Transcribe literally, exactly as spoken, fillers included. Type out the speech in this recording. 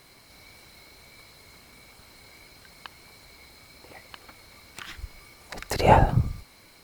Trial.